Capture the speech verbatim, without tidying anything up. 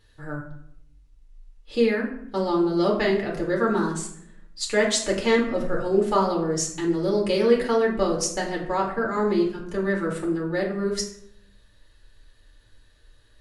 her. Here, along the low bank of the River Maas, stretched the camp of her own followers and the little gaily colored boats that had brought her army up the river from the red roofs